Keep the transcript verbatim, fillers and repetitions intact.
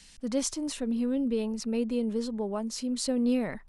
The distance from human beings made the invisible one seem so near.